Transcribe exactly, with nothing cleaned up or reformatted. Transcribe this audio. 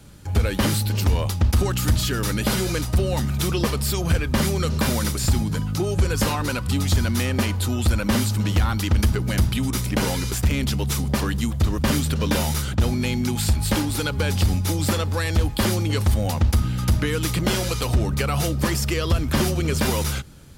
that I used to draw. Portraiture in a human form, doodle of a two-headed unicorn. It was soothing, moving his arm in a fusion of man-made tools and a muse from beyond. Even if it went beautifully wrong, it was tangible truth for a youth to refuse to belong. No-name nuisance, stools in a bedroom, booze in a brand new cuneiform. Barely commune with the horde, got a whole grayscale ungluing his world.